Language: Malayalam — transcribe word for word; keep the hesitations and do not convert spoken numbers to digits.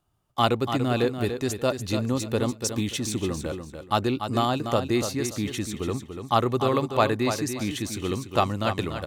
അറുപത്തിനാല് വ്യത്യസ്ത ജിംനോസ്പെറം സ്പീഷീസുകളുണ്ട്. അതിൽ നാല് തദ്ദേശീയ സ്പീഷീസുകളും അറുപതോളം പരദേശി സ്പീഷീസുകളും തമിഴ്നാട്ടിലുണ്ട്.